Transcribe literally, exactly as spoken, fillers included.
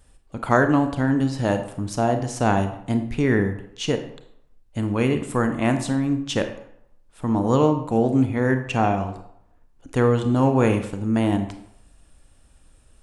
The cardinal turned his head from side to side and peered, chipped, and waited for an answering chip from a little golden-haired child, but there was no way for the man